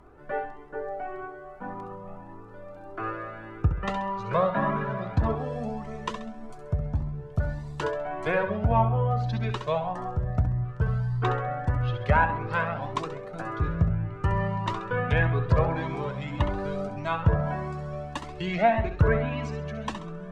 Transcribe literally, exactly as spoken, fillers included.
Mama never told you there were wars to be fought. She got him out what he could do, never told him what he could not. He had a crazy dream.